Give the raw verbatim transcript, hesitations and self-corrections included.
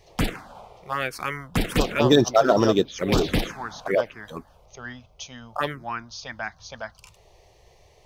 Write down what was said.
Nice. I'm still I'm getting shot. I'm gonna get. I'm gonna get. Get back here. Three, two, I'm... one. Stand back. Stand back.